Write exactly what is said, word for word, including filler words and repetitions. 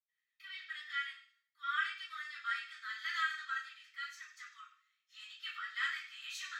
വിൽപ്പനക്കാരൻ ക്വാളിറ്റി കുറഞ്ഞ ബൈക്ക് നല്ലതാണെന്ന് പറഞ്ഞ് വിൽക്കാൻ ശ്രമിച്ചപ്പോൾ എനിക്ക് വല്ലാതെ ദേഷ്യം